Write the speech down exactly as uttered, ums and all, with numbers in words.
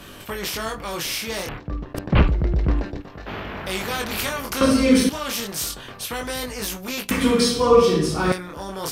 Pretty sharp? Oh shit. Hey, you gotta be careful because of the explosions. Spider-Man is weak to explosions. I'm almost